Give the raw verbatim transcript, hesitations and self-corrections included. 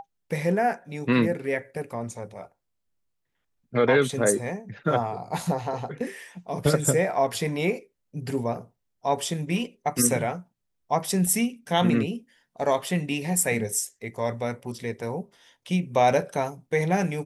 पहला हम्म। Nuclear reactor कौन सा था? अरे ऑप्शंस भाई। हैं। हाँ। ऑप्शंस है, option A Dhruva, option B hmm. Apsara, option C हम्म। कामिनी, और ऑप्शन डी है साइरस। एक और बार पूछ लेता हूँ कि भारत का पहला